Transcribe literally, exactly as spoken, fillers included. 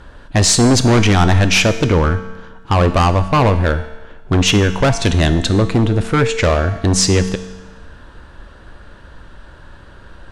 As soon as Morgiana had shut the door, Ali Baba followed her, when she requested him to look into the first jar and see if there